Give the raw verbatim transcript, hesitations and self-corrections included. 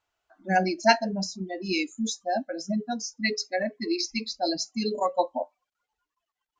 Realitzat en maçoneria i fusta, presenta els trets característics de l'estil rococó.